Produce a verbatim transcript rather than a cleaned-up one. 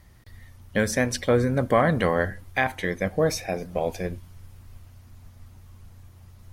No sense closing the barn door after the horse has bolted.